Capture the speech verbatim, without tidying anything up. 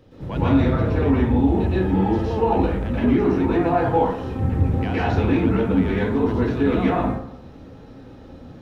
When the artillery moved, it moved slowly, and usually by horse. Gasoline-driven vehicles were still young.